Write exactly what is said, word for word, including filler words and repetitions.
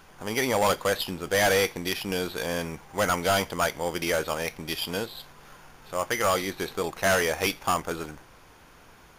I've been getting a lot of questions about air conditioners and when I'm going to make more videos on air conditioners, so I figured I'll use this little carrier heat pump as a